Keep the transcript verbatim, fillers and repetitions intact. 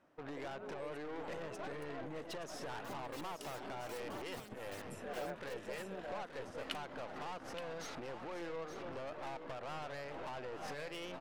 Obligatoriu este necesar. Armata care este în prezent poate să facă față nevoilor de apărare ale țării.